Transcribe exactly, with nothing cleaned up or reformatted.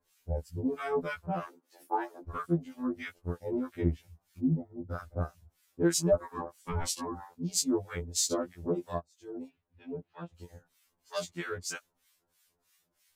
That's Blue Nile dot com to find the perfect jewelry gift for any occasion. Blue Nile dot com. There's never been a faster or easier way to start your weight loss journey than with PlushCare. PlushCare accepts